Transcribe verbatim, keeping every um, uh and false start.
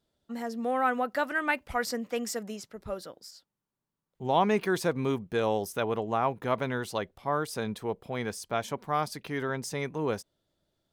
has more on what Governor Mike Parson thinks of these proposals. Lawmakers have moved bills that would allow governors like Parson to appoint a special prosecutor in Saint Louis